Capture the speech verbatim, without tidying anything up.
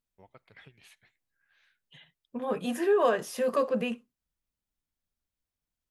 分かってないんですよね。もういずれは収穫で